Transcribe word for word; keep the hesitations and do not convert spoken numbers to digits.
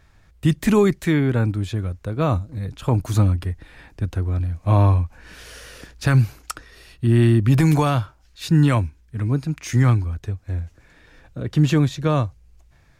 디트로이트라는 도시에 갔다가 예, 처음 구상하게 됐다고 하네요. 아, 참 이 믿음과 신념 이런 건 참 중요한 것 같아요. 예. 아, 김시영 씨가